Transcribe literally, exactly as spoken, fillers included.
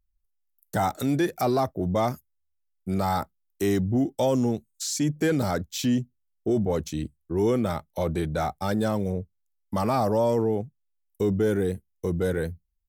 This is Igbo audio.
Ka ndị Alakụba na-ebu ọnụ site na chi ụbọchị ruo na ọdịda anyanwụ ma na-arụ ọrụ obere obere.